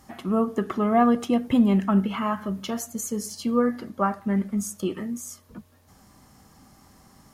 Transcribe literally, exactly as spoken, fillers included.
Barrett wrote the plurality opinion on behalf of Justices Stewart, Blackmun and Stevens.